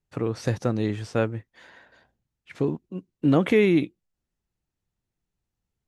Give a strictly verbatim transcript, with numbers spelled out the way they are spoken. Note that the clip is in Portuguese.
pro sertanejo, sabe? Tipo, n- não que